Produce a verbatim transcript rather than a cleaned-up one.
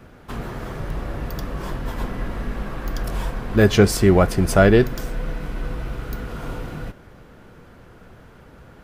Let's just see what's inside it.